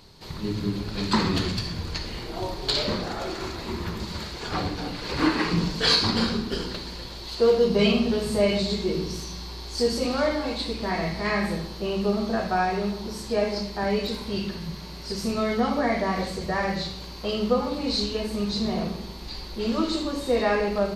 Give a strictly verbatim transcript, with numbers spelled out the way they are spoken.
Todo bem procede de Deus. Se o Senhor não edificar a casa, em vão trabalham os que a edificam. Se o Senhor não guardar a cidade, em vão vigia a sentinela. Inútil será levantar